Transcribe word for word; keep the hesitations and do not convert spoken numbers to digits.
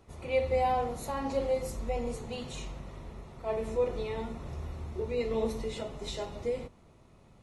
कृपया Los Angeles, Venice बीच, California, O V नौ शब्द शब्द